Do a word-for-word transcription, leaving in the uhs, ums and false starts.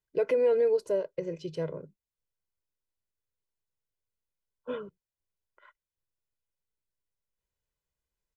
Lo que más me gusta es el chicharrón.